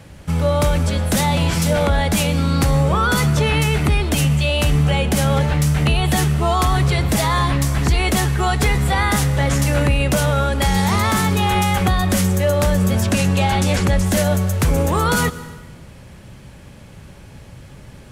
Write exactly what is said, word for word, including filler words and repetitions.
Кончится еще один мучительный день пройдет, и захочется, жить захочется, пошлю его на небо до звездочки, конечно, все.